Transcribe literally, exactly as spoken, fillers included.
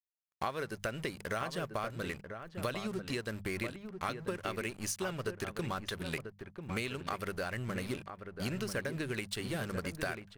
அவரது தந்தை ராஜா பார்மலின் வலியுறுத்தியதன் பேரில் அக்பர் அவரை இஸ்லாம் மதத்திற்கு மாற்றவில்லை. மேலும் அவரது அரண்மனையில் இந்து சடங்குகளை செய்ய அனுமதித்தார்.